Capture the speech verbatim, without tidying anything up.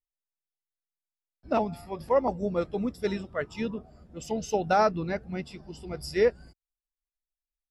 Não, de forma alguma. Eu estou muito feliz no partido. Eu sou um soldado, né, como a gente costuma dizer.